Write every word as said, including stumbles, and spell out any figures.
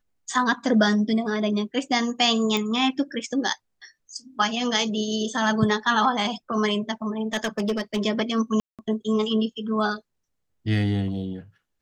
sangat terbantu dengan adanya Kris dan pengennya itu Kris tuh nggak supaya nggak disalahgunakan oleh pemerintah-pemerintah atau pejabat-pejabat yang punya kepentingan individual. Iya, iya, iya, iya.